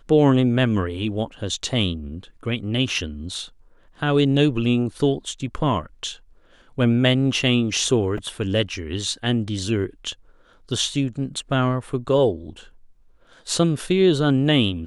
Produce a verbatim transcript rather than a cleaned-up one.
borne in memory what has tamed great nations, how ennobling thoughts depart, when men change swords for ledgers and desert the student's bower for gold. Some fears unnamed